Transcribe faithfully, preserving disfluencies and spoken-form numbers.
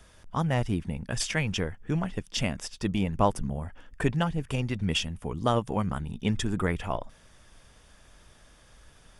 On that evening, a stranger, who might have chanced to be in Baltimore, could not have gained admission for love or money into the Great Hall.